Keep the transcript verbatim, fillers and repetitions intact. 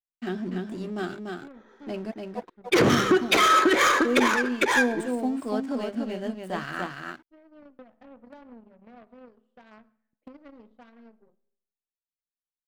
很很低嘛，每个每个所以所以就就风格特别特别的杂。对对对，哎，我不知道你有没有就是刷，平时你刷那个果